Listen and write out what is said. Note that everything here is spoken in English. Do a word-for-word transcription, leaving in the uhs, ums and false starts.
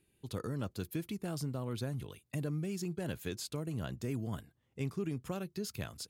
To earn up to fifty thousand dollars annually and amazing benefits starting on day one, including product discounts